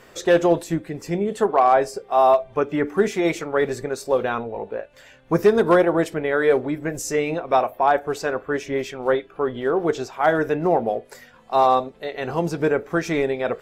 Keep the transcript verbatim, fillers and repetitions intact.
Scheduled to continue to rise, uh, but the appreciation rate is going to slow down a little bit. Within the greater Richmond area, we've been seeing about a five percent appreciation rate per year, which is higher than normal. Um, and homes have been appreciating at a